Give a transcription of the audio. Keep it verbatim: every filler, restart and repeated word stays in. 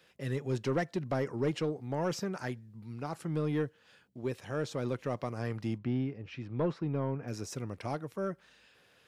and it was directed by Rachel Morrison. I'm not familiar with her, so I looked her up on I M D B, and she's mostly known as a cinematographer.